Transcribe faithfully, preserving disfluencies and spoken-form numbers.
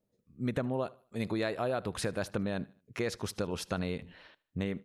mitä mulla niin kuin jäi ajatuksia tästä meidän keskustelusta, niin, niin